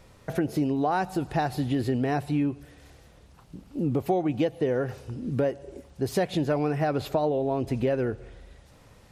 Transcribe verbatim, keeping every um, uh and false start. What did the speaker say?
referencing lots of passages in Matthew before we get there, but the sections I want to have us follow along together